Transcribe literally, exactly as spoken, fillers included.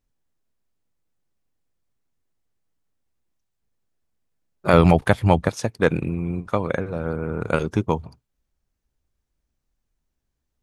Ừ, một cách một cách xác định có vẻ là ở thuyết phục.